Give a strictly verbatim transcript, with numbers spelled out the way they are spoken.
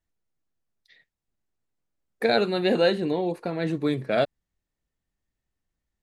Cara, na verdade não, vou ficar mais de boa em casa.